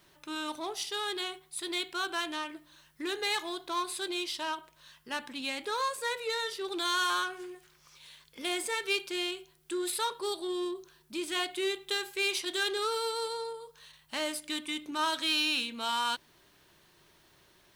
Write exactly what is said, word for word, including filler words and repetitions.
Peu ronchonnait, ce n'est pas banal, le maire ôtant son écharpe, la pliait dans un vieux journal. Les invités, tous en courroux, disaient tu te fiches de nous, est-ce que tu te maries, ma